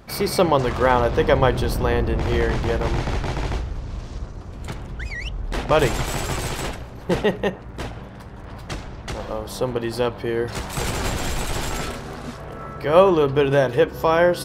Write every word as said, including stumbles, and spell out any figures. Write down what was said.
I see some on the ground. I think I might just land in here and get them. Buddy. Uh-oh, somebody's up here. Go, a little bit of that hip fire.